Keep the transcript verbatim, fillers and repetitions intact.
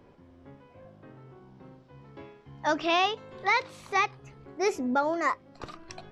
Okay, let's set this bone up.